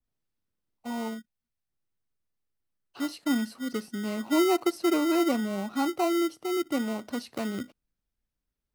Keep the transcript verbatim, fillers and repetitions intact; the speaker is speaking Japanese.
ああ、確かにそうですね。翻訳する上でも、反対にしてみても確かに